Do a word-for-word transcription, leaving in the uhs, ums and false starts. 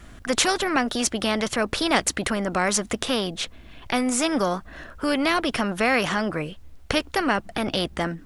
The children monkeys began to throw peanuts between the bars of the cage, and Zingle, who had now become very hungry, picked them up and ate them.